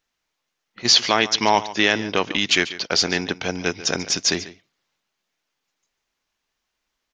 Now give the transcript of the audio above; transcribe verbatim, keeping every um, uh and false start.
His flight marked the end of Egypt as an independent entity.